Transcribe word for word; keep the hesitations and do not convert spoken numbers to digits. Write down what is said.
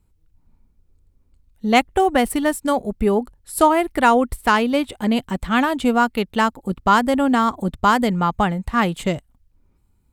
લેક્ટોબેસિલસનો ઉપયોગ sauerkraut, silage અને અથાણાં જેવા કેટલાક ઉત્પાદનોના ઉત્પાદનમાં પણ થાય છે.